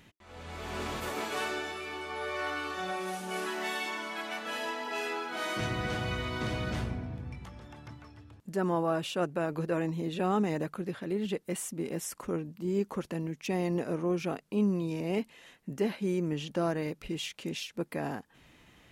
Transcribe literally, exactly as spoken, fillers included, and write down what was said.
دما و شاد به گهدارین هیجا میاده کردی خلیل جه اس بی اس کردی کرتنوچین روژا اینیه دهی مجدار پیشکش بکه.